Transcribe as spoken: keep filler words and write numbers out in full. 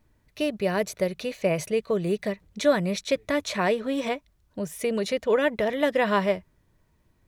के ब्याज दर के फैसले को लेकर जो अनिश्चितता छाई हुई है, उससे मुझे थोड़ा डर लग रहा है।